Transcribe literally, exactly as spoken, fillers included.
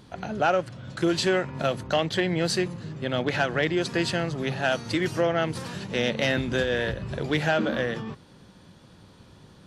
A lot of culture of country music. You know, we have radio stations, we have T V programs, uh, and uh, we have uh,